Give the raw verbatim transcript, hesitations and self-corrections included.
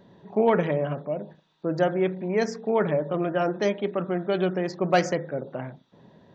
Code है यहाँ पर, तो जब ये पी एस कोड है तो हम लोग जानते हैं कि परपेंडिकुलर जो होता है इसको बाइसेक्ट करता है।